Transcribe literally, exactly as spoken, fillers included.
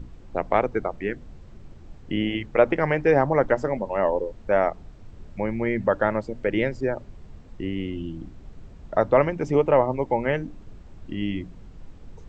esa parte también. Y prácticamente dejamos la casa como nueva, bro. O sea, muy, muy bacano esa experiencia. Y actualmente sigo trabajando con él y